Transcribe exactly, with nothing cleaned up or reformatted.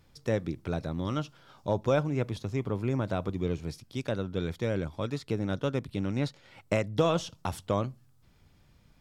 Στέμπη Πλαταμόνος, όπου έχουν διαπιστωθεί προβλήματα από την πυροσβεστική κατά τον τελευταίο έλεγχό της και δυνατότητα επικοινωνίας εντός αυτών